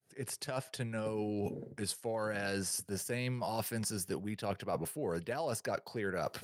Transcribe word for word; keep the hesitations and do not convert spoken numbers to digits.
it's tough to know as far as the same offenses that we talked about before. Dallas got cleared up